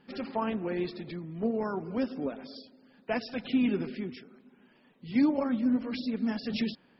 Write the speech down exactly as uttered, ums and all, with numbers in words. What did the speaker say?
We have to find ways to do more with less. That's the key to the future. You are University of Massachusetts.